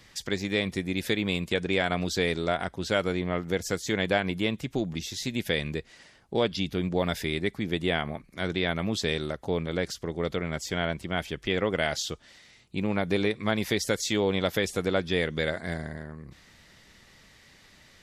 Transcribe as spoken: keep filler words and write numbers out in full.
Presidente di Riferimenti Adriana Musella, accusata di malversazione ai danni di enti pubblici, si difende: ho agito in buona fede. Qui vediamo Adriana Musella con l'ex procuratore nazionale antimafia Piero Grasso in una delle manifestazioni, la festa della Gerbera. Eh,